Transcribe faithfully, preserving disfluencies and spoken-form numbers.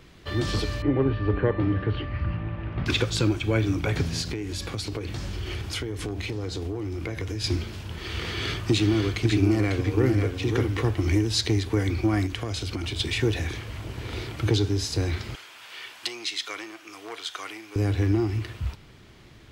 This is a, well, this is a problem because it's got so much weight on the back of the ski. There's possibly three or four kilos of water in the back of this, and as you know, we're keeping that out of the room, but you've got a problem here. This ski's weighing, weighing twice as much as it should have because of this uh, ding she's got in it and the water's got in without her knowing.